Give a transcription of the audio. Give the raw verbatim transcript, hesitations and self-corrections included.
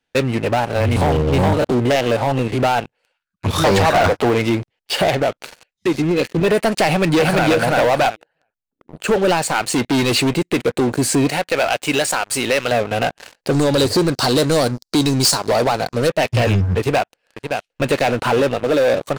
เล่มอยู่ในบ้านแล้วนี่ห้องนี่ห้องการ์ตูนแยกเลยห้องนึงที่บ้านเขาชอบอ่านการ์ตูนจริงๆใช่แบบติดจริงๆคือไม่ได้ตั้งใจให้มันเยอะให้มันเยอะขนาดแต่ว่าแบบช่วงเวลา สามถึงสี่ ปีในชีวิตที่ติดการ์ตูนคือซื้อแทบจะแบบอาทิตย์ละ สามถึงสี่ เล่มอะไรแบบนั้นน่ะจำนวนมันเลยขึ้นเป็นพันเล่มเนาะปีนึงมีสามร้อยวันอ่ะมันไม่แปลกใจเลยที่แบบที่แบบมันจะกลายเป็นพันเล่มอ่ะมันก็เลยค่อน